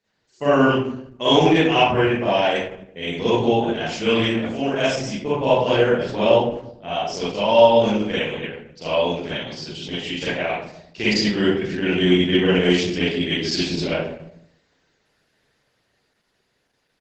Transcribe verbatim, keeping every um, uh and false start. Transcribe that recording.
firm owned and operated by a local and Ashevillean, a former S E C football player as well. Uh, so it's all in the family here. It's all in the family. So just make sure you check out Casey Group if you're going to do any big renovations, making big decisions about it.